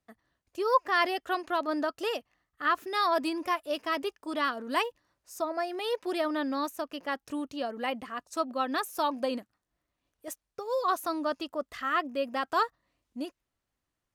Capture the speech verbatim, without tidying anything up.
त्यो कार्यक्रम प्रबन्धकले आफ्ना अधीनका एकाधिक कुराहरूलाई समयमै पुऱ्याउन नसकेका त्रुटीहरूलाई ढाकछोप गर्न सक्दैन। यस्तो असङ्गतिको थाक देख्दा त निकै रिस उठ्छ।